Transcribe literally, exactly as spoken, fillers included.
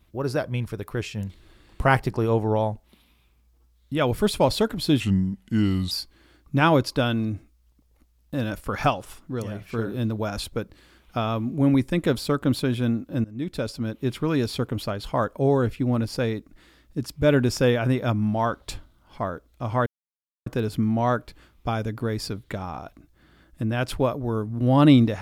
what does that mean for the Christian practically overall? Yeah, well, first of all, circumcision is now it's done in a, for health, really, yeah, for sure. in the West. But um, when we think of circumcision in the New Testament, it's really a circumcised heart, or if you want to say it, it's better to say, I think, a marked heart, a heart that is marked by the grace of God. And that's what we're wanting to